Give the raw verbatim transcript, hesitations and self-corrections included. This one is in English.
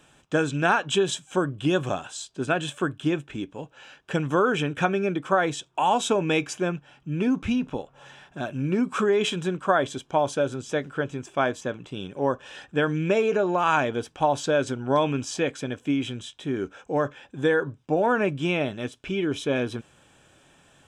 does not just forgive us, does not just forgive people. Conversion, coming into Christ, also makes them new people. Uh, new creations in Christ, as Paul says in Second Corinthians five seventeen. Or they're made alive, as Paul says in Romans six and Ephesians two. Or they're born again, as Peter says in